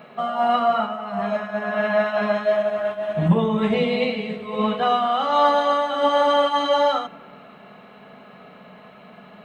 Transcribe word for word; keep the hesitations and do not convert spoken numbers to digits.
वही खुदा